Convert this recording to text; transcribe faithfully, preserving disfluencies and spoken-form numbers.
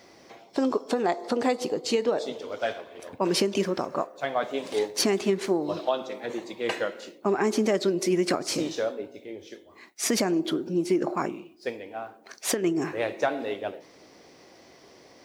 分分來分開幾個階段。先做個低頭祈禱。我們先低頭禱告。親愛天父，親愛天父，我們安靜喺你自己嘅腳前。我們安靜在主你自己的腳前。思想你自己嘅說話。思想你主你自己的話語。聖靈啊，聖靈啊，你係真理嘅靈。